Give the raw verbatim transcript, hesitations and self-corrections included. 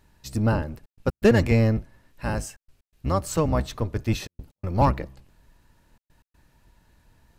demand, but then mm-hmm. again has not so much competition on the market.